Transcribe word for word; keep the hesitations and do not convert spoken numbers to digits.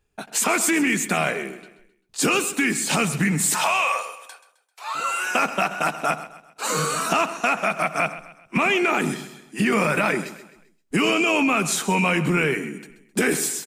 Sashimi style. Justice has been served. My knife, your life. You're no match for my blade. This